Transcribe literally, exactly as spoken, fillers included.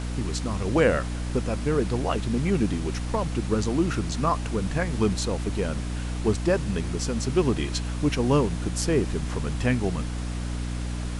He was not aware that that very delight in immunity which prompted resolutions not to entangle himself again was deadening the sensibilities which alone could save him from entanglement.